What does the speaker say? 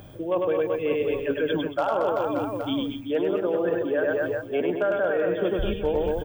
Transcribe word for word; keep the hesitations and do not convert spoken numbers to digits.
Cuba fue eh, el resultado, y, y él lo decía, él está a través de su equipo